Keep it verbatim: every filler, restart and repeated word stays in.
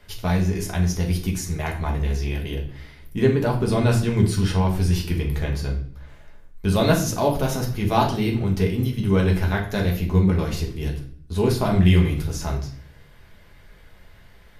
Sichtweise ist eines der wichtigsten Merkmale der Serie, die damit auch besonders junge Zuschauer für sich gewinnen könnte. Besonders ist auch, dass das Privatleben und der individuelle Charakter der Figuren beleuchtet wird. So ist vor allem Leonie interessant.